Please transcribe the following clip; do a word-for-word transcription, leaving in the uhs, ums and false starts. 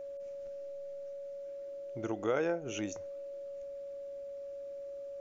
другая жизнь